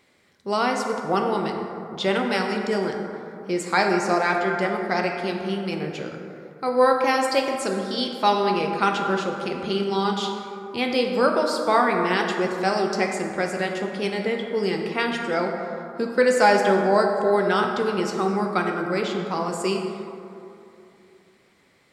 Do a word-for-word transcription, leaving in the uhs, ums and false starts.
Lies with one woman, Jen O'Malley Dillon, is highly sought-after Democratic campaign manager. O'Rourke has taken some heat following a controversial campaign launch and a verbal sparring match with fellow Texan presidential candidate Julian Castro, who criticized O'Rourke for not doing his homework on immigration policy